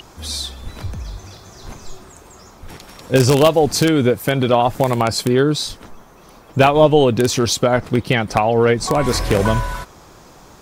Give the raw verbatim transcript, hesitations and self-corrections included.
is a level two that fended off one of my spheres. That level of disrespect we can't tolerate, so I just killed him.